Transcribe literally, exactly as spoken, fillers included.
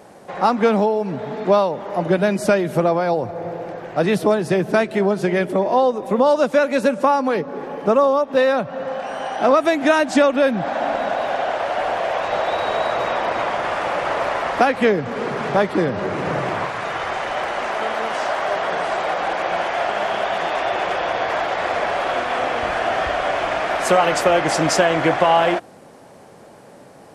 I'm going home, well, I'm going inside for a while. I just want to say thank you once again from all the, from all the Ferguson family. They're all up there. eleven grandchildren. Thank you. Thank you. Sir Alex Ferguson saying goodbye.